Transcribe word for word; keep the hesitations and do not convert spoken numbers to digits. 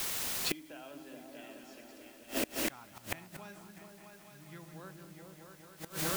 two thousand sixteen. Got it. And was your work, your work, your work